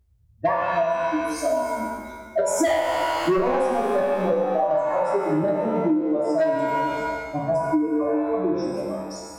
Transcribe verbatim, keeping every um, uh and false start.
That is something. Except, we also have to know that absolutely nothing to do with scientific. It has to do with our publishing device.